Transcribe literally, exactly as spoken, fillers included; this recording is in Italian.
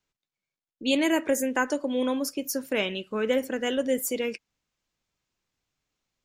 Viene rappresentato come un uomo schizofrenico ed è il fratello del serial killer.